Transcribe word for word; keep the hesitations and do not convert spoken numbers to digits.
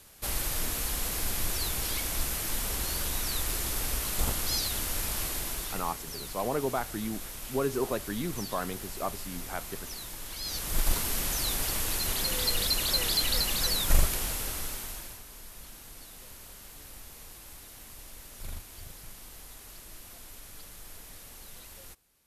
An awesome business. So I want to go back for you. What does it look like for you from farming? Because obviously you have different.